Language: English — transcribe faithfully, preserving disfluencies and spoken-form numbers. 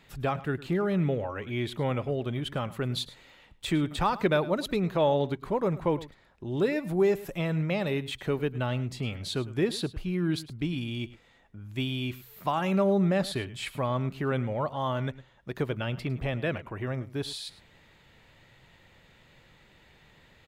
Doctor Kieran Moore is going to hold a news conference to talk about what is being called, quote-unquote, live with and manage COVID nineteen. So this appears to be the final message from Kieran Moore on the COVID nineteen pandemic. We're hearing that this